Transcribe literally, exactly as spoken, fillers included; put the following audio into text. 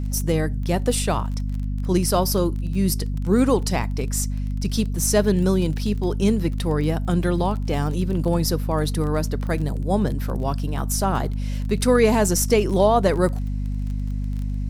there get the shot. Police also used brutal tactics to keep the seven million people in Victoria under lockdown, even going so far as to arrest a pregnant woman for walking outside. Victoria has a state law that requires